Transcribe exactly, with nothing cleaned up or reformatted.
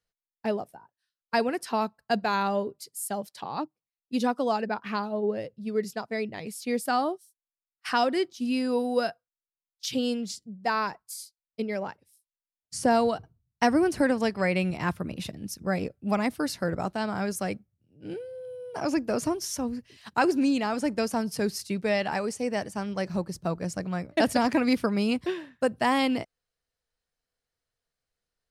I love that. I want to talk about self-talk. You talk a lot about how you were just not very nice to yourself. How did you change that in your life? So everyone's heard of like writing affirmations, right? When I first heard about them, I was like, mm, I was like, those sound so, I was mean. I was like, those sound so stupid. I always say that it sounded like hocus pocus. Like I'm like, that's not going to be for me. But then